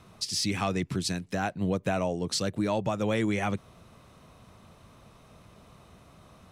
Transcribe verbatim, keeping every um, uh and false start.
to see how they present that and what that all looks like. We all, by the way, we have a